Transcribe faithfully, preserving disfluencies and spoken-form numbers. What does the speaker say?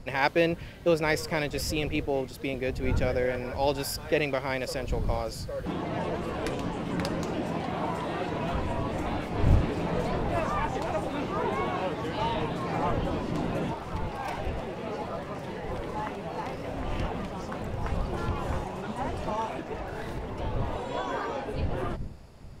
happen. It was nice kind of just seeing people just being good to each other and all just getting behind a central cause.